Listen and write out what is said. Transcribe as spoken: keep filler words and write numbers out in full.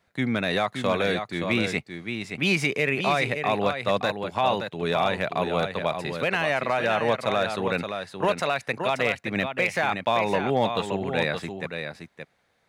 Kymmenen jaksoa Kymmenen löytyy, jaksoa viisi, löytyy viisi, viisi eri viisi aihealuetta eri otettu aihe haltuun ja aihealueet ovat siis Venäjän raja, ruotsalaisuuden, ruotsalaisten kadehtiminen, pesäpallo, luontosuhde ja sitten